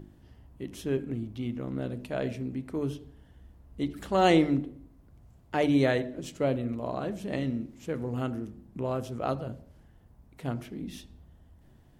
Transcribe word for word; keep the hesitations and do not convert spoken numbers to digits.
It certainly did on that occasion, because it claimed eighty-eight Australian lives and several hundred lives of other countries.